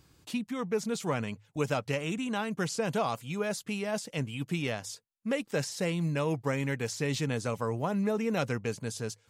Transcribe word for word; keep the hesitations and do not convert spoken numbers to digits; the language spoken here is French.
Keep your business running with up to eighty-nine percent off U S P S and U P S. Make the same no-brainer decision as over one million other businesses